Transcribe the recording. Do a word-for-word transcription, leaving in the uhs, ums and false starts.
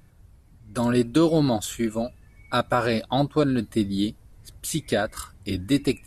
Dans les deux romans suivants apparaît Antoine Letellier, psychiatre et détective.